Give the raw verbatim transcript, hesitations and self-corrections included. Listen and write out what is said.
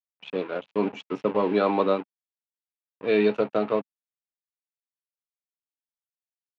şeyler. Sonuçta sabah uyanmadan, eee, yataktan kalk